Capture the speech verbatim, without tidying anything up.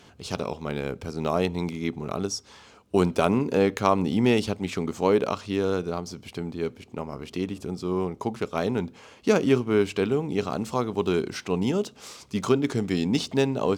Ich hatte auch meine Personalien hingegeben und alles. Und dann äh, kam eine E-Mail, ich hatte mich schon gefreut, ach hier, da haben sie bestimmt hier best- nochmal bestätigt und so und guckte rein und ja, Ihre Bestellung, Ihre Anfrage wurde storniert. Die Gründe können wir Ihnen nicht nennen, aus